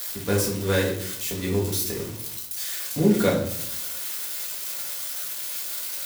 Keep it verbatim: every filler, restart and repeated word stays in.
підперся в двері, щоб його пустили. Мулька